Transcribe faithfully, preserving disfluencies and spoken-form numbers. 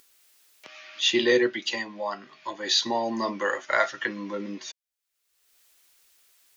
She later became one of a small number of African women.